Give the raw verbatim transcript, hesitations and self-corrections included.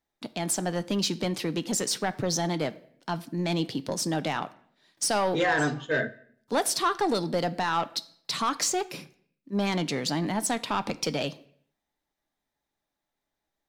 and some of the things you've been through, because it's representative of many people's, no doubt. So yeah, I'm sure. Let's talk a little bit about toxic managers. I mean, that's our topic today.